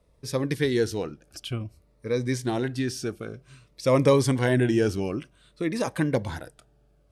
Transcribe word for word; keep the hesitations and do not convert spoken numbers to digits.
seventy-five years old. It's true. Whereas this knowledge is uh, seven thousand five hundred years old. So it is Akhanda Bharat.